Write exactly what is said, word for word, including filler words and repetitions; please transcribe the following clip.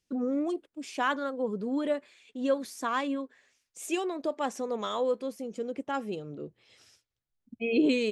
muito puxado na gordura e eu saio se eu não tô passando mal, eu tô sentindo que tá vindo. E